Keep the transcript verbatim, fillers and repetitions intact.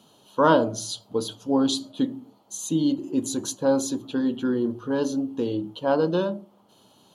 France was forced to cede its extensive territory in present-day Canada.